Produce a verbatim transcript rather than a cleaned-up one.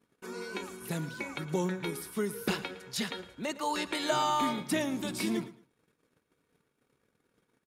Zambia, we born was first. Ja, make a we belong. Ten the